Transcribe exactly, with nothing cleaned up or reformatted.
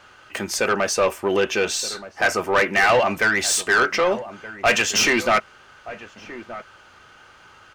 consider myself religious as of right now. I'm very spiritual. I just choose not. I just choose not.